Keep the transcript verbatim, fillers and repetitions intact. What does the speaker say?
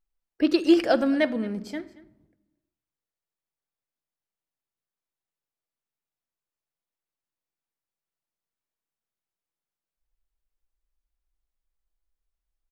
Peki ilk adım ne bunun için?